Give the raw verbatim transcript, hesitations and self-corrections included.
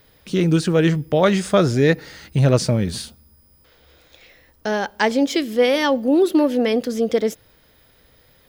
que a indústria do varejo pode fazer em relação a isso? Uh, a gente vê alguns movimentos interessantes